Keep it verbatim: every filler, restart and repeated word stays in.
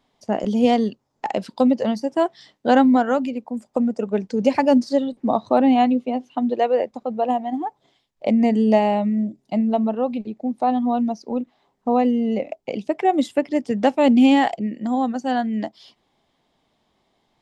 فاللي هي ال في قمة أنوثتها، غير أمّا الراجل يكون في قمة رجولته، ودي حاجة انتشرت مؤخرًا يعني وفي ناس الحمد لله بدأت تاخد بالها منها، إن ال آمم، إن لمّا الراجل يكون فعلًا هو المسؤول، هو ال الفكرة مش فكرة الدفع إن هي إن هو مثلًا